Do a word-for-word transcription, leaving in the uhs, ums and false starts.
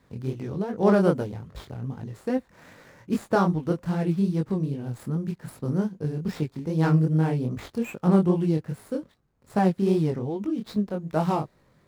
geliyorlar. Orada da yanmışlar maalesef. İstanbul'da tarihi yapı mirasının bir kısmını e, bu şekilde yangınlar yemiştir. Anadolu yakası sayfiye yeri olduğu için tabii daha